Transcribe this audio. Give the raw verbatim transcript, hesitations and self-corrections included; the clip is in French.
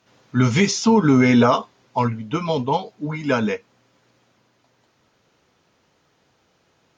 Le vaisseau le héla en lui demandant où il allait.